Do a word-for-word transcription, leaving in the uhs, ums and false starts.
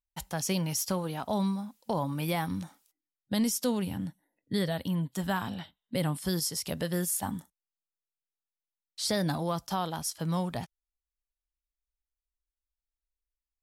berättar sin historia om och om igen. Men historien lirar inte väl med de fysiska bevisen. Tjejerna åtalas för mordet.